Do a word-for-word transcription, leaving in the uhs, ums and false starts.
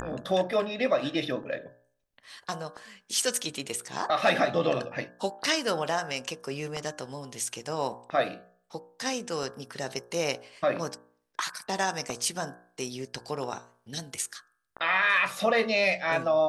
もう東京にいればいいでしょうぐらいの。あの、一つ聞いていいですか？あ、はいはい、どうぞどうぞ。はい。北海道もラーメン結構有名だと思うんですけど、はい。北海道に比べて、はい。もう博多ラーメンが一番っていうところは何ですか？ああ、それね、あうん。の、